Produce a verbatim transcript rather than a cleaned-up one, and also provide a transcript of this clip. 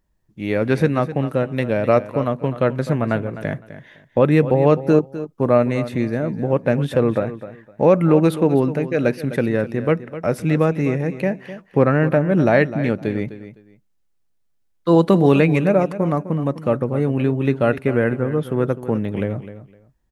ये अब जैसे नाखून काटने गए, रात को नाखून काटने से मना करते हैं। और ये बहुत पुरानी चीज है, बहुत टाइम से चल रहा है। और लोग इसको बोलते हैं कि लक्ष्मी चली जाती है, बट असली बात ये है क्या, पुराने टाइम में लाइट नहीं होती थी, तो वो तो बोलेंगे ना रात को नाखून मत काटो भाई, उंगली उंगली काट के बैठ जाओगे सुबह तक खून निकलेगा।